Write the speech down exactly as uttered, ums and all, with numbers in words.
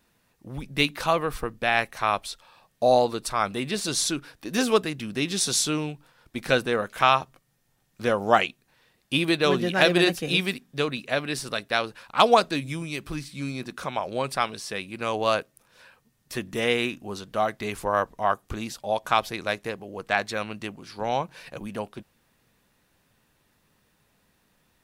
we, they cover for bad cops all the time. They just assume, this is what they do. They just assume because they're a cop, they're right. Even though the evidence, even, even though the evidence is like that was, I want the union, police union to come out one time and say, you know what, today was a dark day for our, our police. All cops ain't like that, but what that gentleman did was wrong, and we don't.